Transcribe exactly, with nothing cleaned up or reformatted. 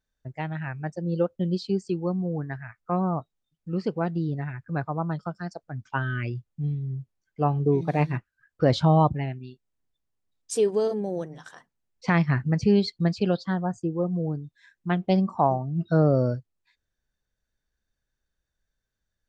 เหมือนกันนะคะมันจะมีรสหนึ่งที่ชื่อ Silver Moon นะคะก็รู้สึกว่าดีนะคะคือหมายความว่ามันค่อนข้างจะผ่อนคลายอืมลองดูอืก็ได้ค่ะมเผื่อชอบอะไรแบบนี้ซิลเวอร์มูนเหรอคะใช่ค่ะมันชื่อมันชื่อรสชาติว่า Silver Moon มันเป็นของเอ่อ